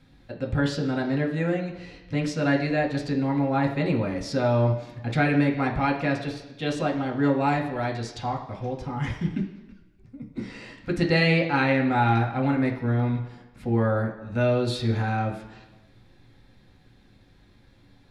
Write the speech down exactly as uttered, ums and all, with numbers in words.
The person that I'm interviewing thinks that I do that just in normal life anyway. So I try to make my podcast just, just like my real life, where I just talk the whole time. But today I am. Uh, I want to make room for those who have